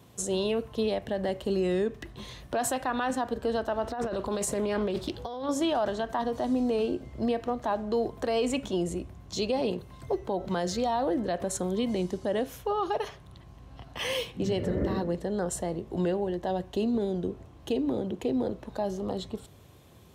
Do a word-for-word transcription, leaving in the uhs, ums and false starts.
que é pra dar aquele up, pra secar mais rápido, que eu já tava atrasada. Eu comecei minha make onze horas da tarde, eu terminei me aprontar do três e quinze. Diga aí, um pouco mais de água, hidratação de dentro para fora. E, gente, eu não tava aguentando não, sério. O meu olho tava queimando, queimando, queimando por causa do Magic